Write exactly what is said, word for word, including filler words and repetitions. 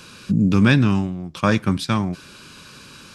domaine, on travaille comme ça. On,